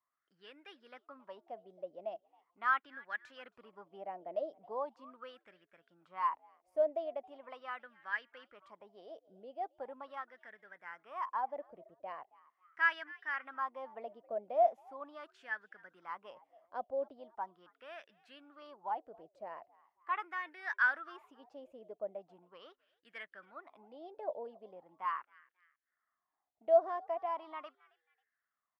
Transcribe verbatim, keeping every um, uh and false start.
எந்த இலக்கும் வைக்கவில்லை என நாட்டின் ஒற்றையர் பிரிவு வீராங்கனை கோ ஜின்வே தெரிவித்திருக்கின்றார். சொந்த இடத்தில் விளையாடும் வாய்ப்பை பெற்றதையே மிக பெருமையாக கருதுவதாக அவர் குறிப்பிட்டார். காயம் காரணமாக விலகிக் கொண்ட சோனியா சியாவுக்கு பதிலாக அப்போட்டியில் பங்கேற்க ஜின்வே வாய்ப்பு பெற்றார். கடந்த ஆண்டு அறுவை சிகிச்சை செய்து கொண்ட ஜின்வே இதற்கு முன் நீண்ட ஓய்வில் இருந்தார். டோஹா கட்டாரில் நடை